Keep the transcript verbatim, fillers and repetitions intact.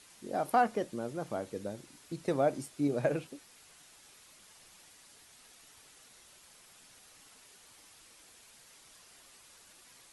Ya fark etmez, ne fark eder? İti var, isteği var.